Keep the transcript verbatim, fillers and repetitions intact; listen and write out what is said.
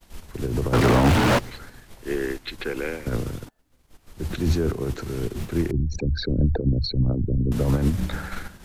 le droits de l'homme et tutélaire de plusieurs autres prix et distinctions internationales dans le domaine